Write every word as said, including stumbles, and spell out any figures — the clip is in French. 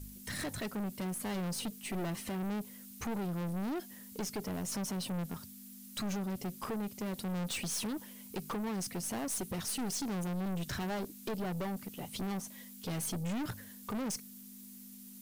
très très connecté à ça et ensuite tu l'as fermé pour y revenir? Est-ce que tu as la sensation d'avoir toujours été connecté à ton intuition? Et comment est-ce que ça s'est perçu aussi dans un monde du travail et de la banque, de la finance qui est assez dur? Comment est-ce